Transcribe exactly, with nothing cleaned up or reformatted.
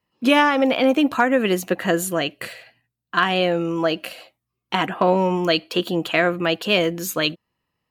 Yeah, I mean, and I think part of it is because, like, I am, like, at home, like, taking care of my kids, like,